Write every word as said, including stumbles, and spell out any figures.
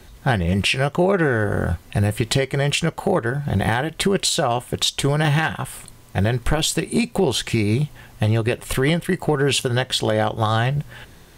an inch and a quarter. And if you take an inch and a quarter and add it to itself, it's two and a half. And then press the equals key, and you'll get three and three quarters for the next layout line,